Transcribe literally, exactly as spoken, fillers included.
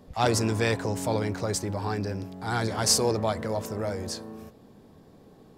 I was in the vehicle following closely behind him, and I, I saw the bike go off the road.